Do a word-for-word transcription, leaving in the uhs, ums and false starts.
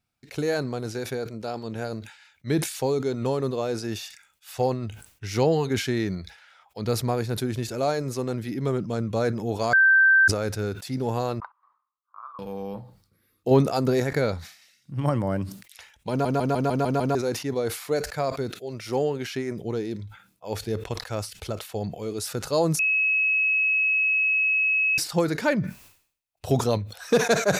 klären, meine sehr verehrten Damen und Herren, mit Folge neununddreißig von Genregeschehen. Und das mache ich natürlich nicht allein, sondern wie immer mit meinen beiden Orakel Seite Tino Hahn. Hallo. Und André Hecker. Moin, moin. Meine, meine, meine, meine, meine, ihr seid hier bei Fred Carpet und Genregeschehen oder eben auf der Podcast-Plattform eures Vertrauens. Ist heute kein Programm.